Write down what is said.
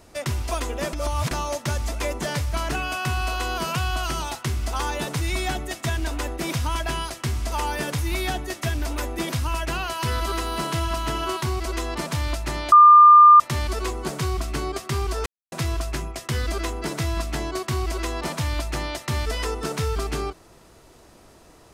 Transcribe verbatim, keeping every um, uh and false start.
ਭੰਗੜੇ ਪਾਓ ਗੱਜ ਕੇ ਜੈਕਾਰਾ ਆਇਆ ਜੀ ਅੱਜ ਜਨਮ ਦਿਹਾੜਾ ਆਇਆ ਜੀ ਅੱਜ ਜਨਮ ਦਿਹਾੜਾ